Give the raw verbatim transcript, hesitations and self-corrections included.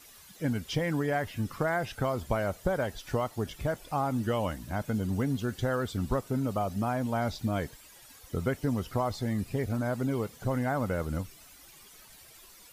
in a chain reaction crash caused by a FedEx truck which kept on going. Happened in Windsor Terrace in Brooklyn about nine last night. The victim was crossing Caton Avenue at Coney Island Avenue.